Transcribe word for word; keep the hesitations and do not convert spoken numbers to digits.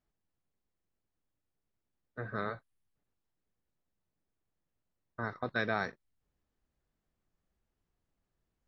อ่าฮะอ่าเข้าใจได้